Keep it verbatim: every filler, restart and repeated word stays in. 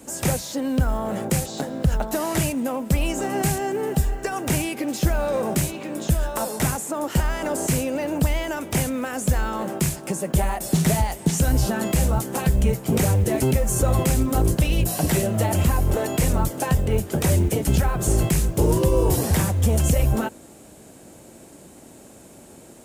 Rushing on, I don't need no reason, don't need control. I fly so high, no ceiling when I'm in my zone. Cause I got that sunshine in my pocket, got that good soul in my feet. I feel that hot blood in my body when it drops. Ooh, I can't take my